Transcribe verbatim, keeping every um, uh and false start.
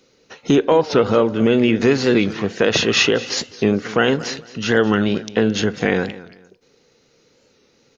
He also held many visiting professorships in France, Germany, and Japan.